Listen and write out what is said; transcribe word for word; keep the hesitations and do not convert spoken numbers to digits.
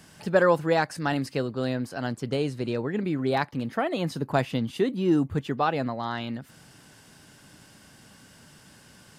To Better Wealth Reacts, my name is Caleb Williams, and on today's video, we're going to be reacting and trying to answer the question, should you put your body on the line